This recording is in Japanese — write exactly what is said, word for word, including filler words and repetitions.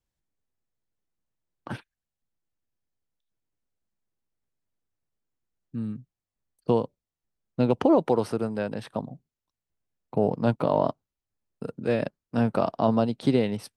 うん。そう。なんかポロポロするんだよね、しかも。こう、中は。で、なんかあんまり綺麗にス